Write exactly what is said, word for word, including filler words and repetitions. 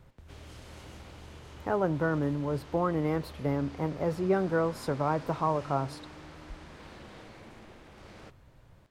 Helen Berman was born in Amsterdam and as a young girl survived the Holocaust.